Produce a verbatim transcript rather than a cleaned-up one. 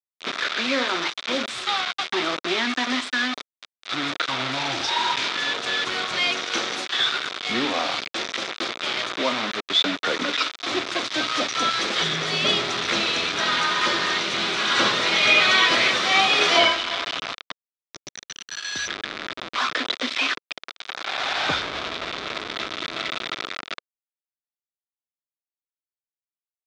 Are you hearing all my kids? My old man by my side? I'm coming old. You are one hundred percent pregnant. Welcome to the family.